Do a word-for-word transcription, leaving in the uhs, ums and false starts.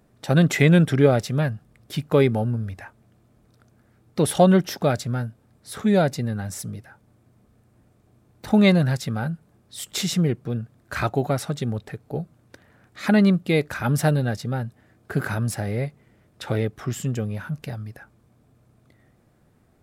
저는 죄는 두려워하지만 기꺼이 머뭅니다. 또 선을 추구하지만 소유하지는 않습니다. 통회는 하지만 수치심일 뿐 각오가 서지 못했고 하느님께 감사는 하지만 그 감사에 저의 불순종이 함께합니다.